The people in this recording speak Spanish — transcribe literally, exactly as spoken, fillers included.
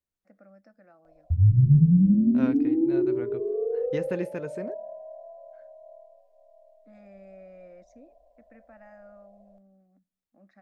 Te prometo que lo hago yo. Ah, ok, no te preocupes. ¿Ya está lista la cena? Eh, sí, he preparado un, un